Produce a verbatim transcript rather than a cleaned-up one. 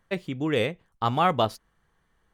সিবোৰে আমাৰ বাস্তৱ